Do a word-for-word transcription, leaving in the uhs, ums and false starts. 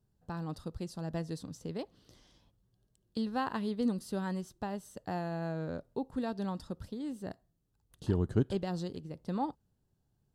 par l'entreprise sur la base de son C V. Il va arriver donc sur un espace euh, aux couleurs de l'entreprise. Qui recrute. Hébergé, exactement.